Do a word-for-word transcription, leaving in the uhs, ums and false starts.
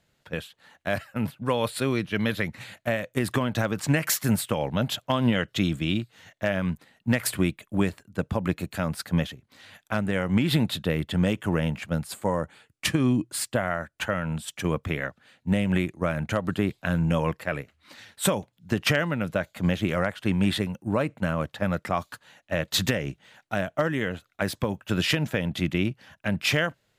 pit and raw sewage emitting, uh, is going to have its next instalment on your T V um, next week with the Public Accounts Committee. And they are meeting today to make arrangements for two star turns to appear, namely Ryan Tubridy and Noel Kelly. So the chairman of that committee are actually meeting right now at ten o'clock uh, today. Uh, earlier I spoke to the Sinn Féin T D and chair